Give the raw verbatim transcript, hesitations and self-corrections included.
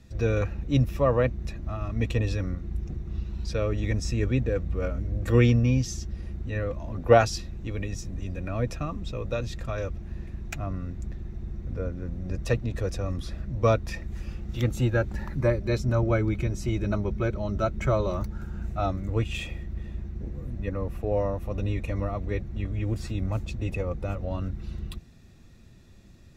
The infrared uh, mechanism, so you can see a bit of uh, greenish, you know, grass even is in the night time. So that's kind of um, the, the the technical terms. But you can see that there, there's no way we can see the number plate on that trailer, um, which, you know, for for the new camera upgrade, you you would see much detail of that one.